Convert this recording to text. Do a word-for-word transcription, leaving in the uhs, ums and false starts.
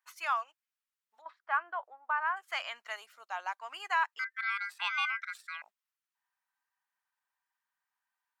buscando un balance entre disfrutar la comida y